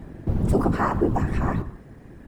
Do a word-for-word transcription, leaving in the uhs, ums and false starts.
สุขภาพหรือเปล่าคะ